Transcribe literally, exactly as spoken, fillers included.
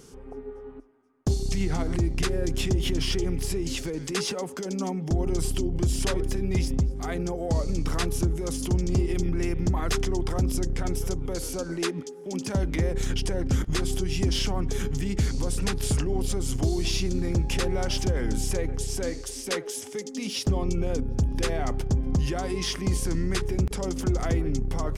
Die heilige Kirche schämt sich, für dich aufgenommen wurdest du bis heute nicht. Eine Ordentranze wirst du nie im Leben, als Klotranze kannst du besser leben. Untergestellt wirst du hier schon wie was Nutzloses, wo ich in den Keller stell. Sex, Sex, Sex, fick dich Nonne, derb. Ja, ich schließe mit dem Teufel ein, pack